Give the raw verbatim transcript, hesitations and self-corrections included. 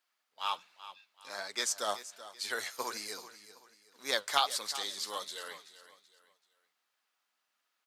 Wow. Uh, against uh, Jerry Odiu. We have cops on stage as well, Jerry.